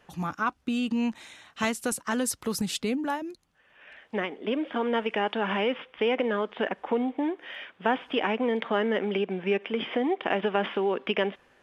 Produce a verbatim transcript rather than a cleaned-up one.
Auch mal abbiegen. Heißt das alles bloß nicht stehen bleiben? Nein, Lebensraumnavigator heißt, sehr genau zu erkunden, was die eigenen Träume im Leben wirklich sind, also was so die ganz